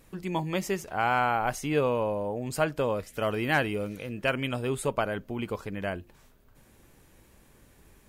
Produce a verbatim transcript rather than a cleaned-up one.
últimos meses ha, ha sido un salto extraordinario en, en términos de uso para el público general.